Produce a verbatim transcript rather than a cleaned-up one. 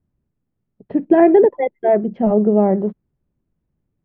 Türklerde de benzer bir çalgı vardı.